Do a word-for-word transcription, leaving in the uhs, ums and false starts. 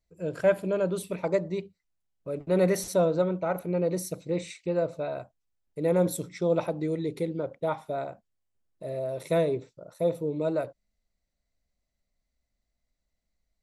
خايف ان انا ادوس في الحاجات دي، وان انا لسه زي ما انت عارف ان انا لسه فريش كده، ف ان انا امسك شغل حد يقول لي كلمه بتاع، ف آه، خايف خايف وملك.